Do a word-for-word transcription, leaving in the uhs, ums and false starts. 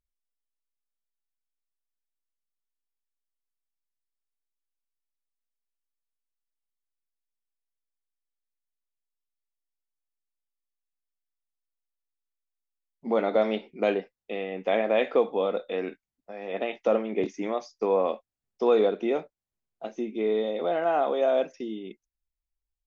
Bueno, Cami, dale. Eh, te agradezco por el eh, brainstorming que hicimos, estuvo, estuvo divertido. Así que, bueno, nada, voy a ver si